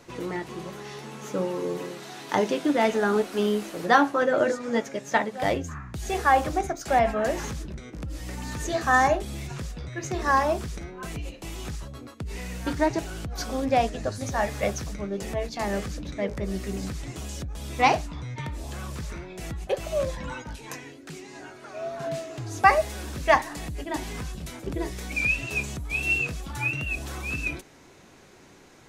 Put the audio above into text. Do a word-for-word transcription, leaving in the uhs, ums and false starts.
मैं आती हूँ. So I'll take you guys along with me. So without further ado, let's get started, guys. Say hi to my subscribers. Say hi. फिर say hi. इकरा जब school जाएगी तो अपने सारे फ्रेंड्स को बोलो जी मेरे चैनल को सब्सक्राइब करने के लिए. राइट? स्माइल. इकरा इकरा इकरा.